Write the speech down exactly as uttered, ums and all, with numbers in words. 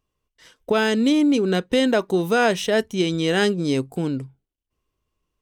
Kwa nini unapenda kuvaa shati yenye rangi nyekundu?